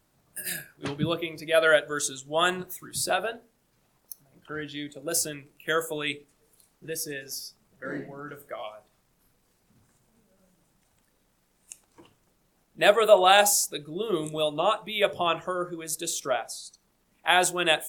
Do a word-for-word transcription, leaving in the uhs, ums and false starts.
We will be looking together at verses one through seven. I encourage you to listen carefully. This is the very word of God. Nevertheless, the gloom will not be upon her who is distressed, as when at